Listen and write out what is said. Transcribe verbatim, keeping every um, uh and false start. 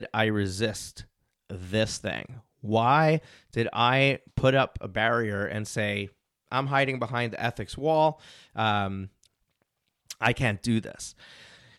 I resist this thing? Why did I put up a barrier and say, I'm hiding behind the ethics wall. Um, I can't do this.